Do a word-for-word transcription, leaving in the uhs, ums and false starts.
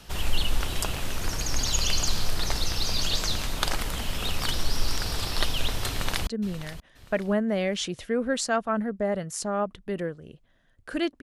Demeanor, but when there she threw herself on her bed and sobbed bitterly. Could it